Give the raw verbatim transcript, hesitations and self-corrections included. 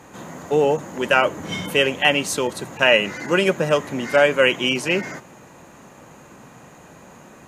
or without feeling any sort of pain. Running up a hill can be very, very easy.